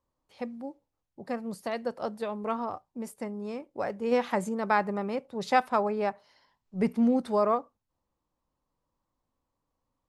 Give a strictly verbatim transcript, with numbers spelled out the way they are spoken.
بتحبه، وكانت مستعدة تقضي عمرها مستنياه، وقد ايه هي حزينة بعد ما مات وشافها وهي بتموت وراه.